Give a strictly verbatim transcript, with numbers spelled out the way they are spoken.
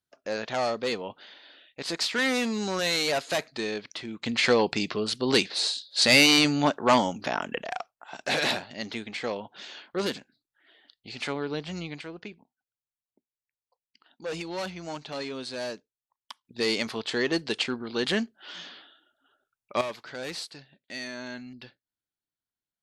uh, the Tower of Babel, it's extremely effective to control people's beliefs. Same what Rome found it out. And to control religion. You control religion, you control the people. But he, what he won't tell you is that they infiltrated the true religion of Christ, and